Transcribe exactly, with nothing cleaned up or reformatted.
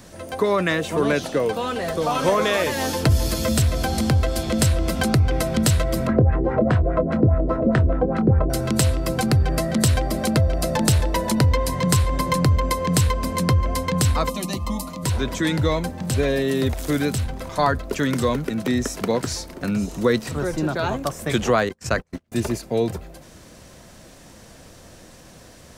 Cornish for let's go. Cornish. Cornish. After they cook the chewing gum, they put it hard chewing gum in this box and wait for it to dry. To dry, exactly. This is old.